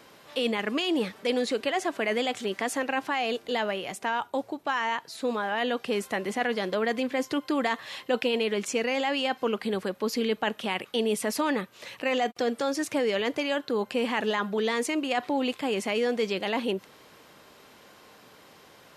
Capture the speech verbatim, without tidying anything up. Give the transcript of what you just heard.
En Armenia, denunció que a las afueras de la clínica San Rafael la bahía estaba ocupada, sumado a lo que están desarrollando obras de infraestructura, lo que generó el cierre de la vía, por lo que no fue posible parquear en esa zona. Relató entonces que debido a lo anterior tuvo que dejar la ambulancia en vía pública y es ahí donde llega la gente